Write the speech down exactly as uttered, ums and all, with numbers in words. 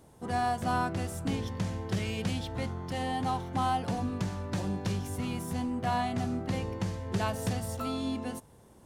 Oder sag es nicht, dreh dich bitte nochmal um und ich seh's in deinem Blick, lass es Liebe